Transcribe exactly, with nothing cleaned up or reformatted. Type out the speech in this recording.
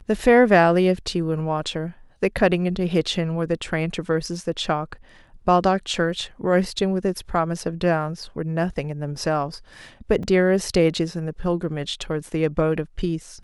The fair valley of Tewanwater, the cutting into Hitchin where the train traverses the chalk, Baldock Church, Royston with its promise of downs, were nothing in themselves, but dearer stages in the pilgrimage towards the abode of peace.